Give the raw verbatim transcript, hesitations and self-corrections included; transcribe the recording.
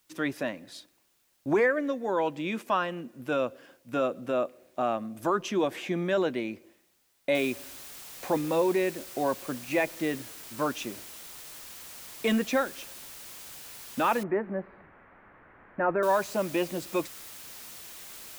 three things. Where in the world do you find the, the, the um, virtue of humility a promoted or a projected virtue? In the church, not in business. Now, there are some business books